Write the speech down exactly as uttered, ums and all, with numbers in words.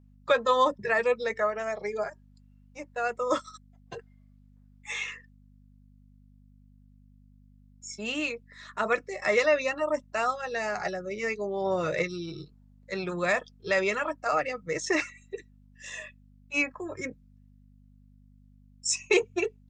cuando mostraron la cámara de arriba y estaba todo. Sí, aparte, allá le habían arrestado a la, a la dueña de como el, el lugar, la habían arrestado varias veces. Y, como, y- sí,